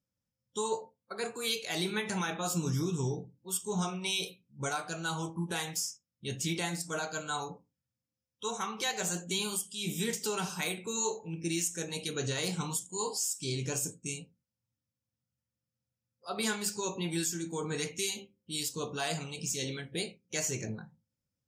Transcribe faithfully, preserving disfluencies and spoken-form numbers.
तो अगर कोई एक एलिमेंट हमारे पास मौजूद हो, उसको हमने बड़ा करना हो टू टाइम्स या थ्री टाइम्स बड़ा करना हो, तो हम क्या कर सकते हैं, उसकी विड्थ और हाइट को इंक्रीज करने के बजाय हम उसको स्केल कर सकते हैं। अभी हम इसको अपने विजुअल स्टूडियो कोड में देखते हैं कि इसको अप्लाई हमने किसी एलिमेंट पे कैसे करना है।